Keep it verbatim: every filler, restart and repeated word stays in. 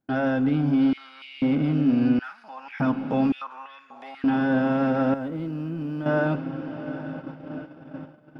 به إنه الحق من ربنا إنا